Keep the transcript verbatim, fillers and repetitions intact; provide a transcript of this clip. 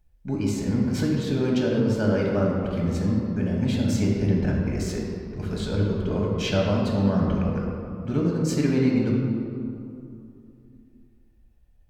Bu isim kısa bir süre önce aramızdan ayrılan ülkemizin önemli şahsiyetlerinden birisi. Profesör Doktor Şaban Teoman Duralı. Duralı'nın serüveni